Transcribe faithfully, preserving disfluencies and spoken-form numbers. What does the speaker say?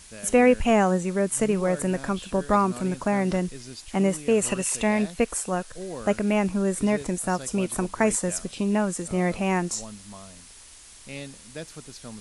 He's very pale as he rode citywards in the comfortable brougham from the Clarendon, and his face had a stern, fixed look, like a man who has nerved himself to meet some crisis which he knows is near at hand. And that's what this film is